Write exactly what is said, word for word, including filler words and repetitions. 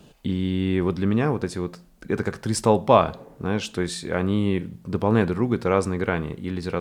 И вот для меня вот эти вот, это как три столпа, знаешь, то есть они дополняют друг друга, это разные грани. И литература,